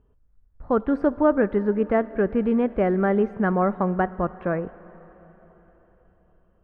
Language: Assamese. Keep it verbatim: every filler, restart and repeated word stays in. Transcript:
ফটো ছপোৱা প্ৰতিযোগিতাত প্ৰতিদিনে তেল মালিচ নামৰ সংবাদপত্ৰই